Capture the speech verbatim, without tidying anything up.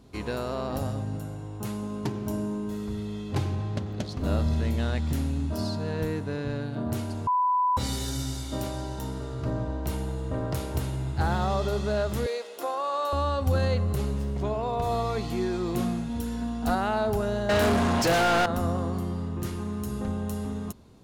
There's nothing I can say there. Out of every fall waiting for you, I went down.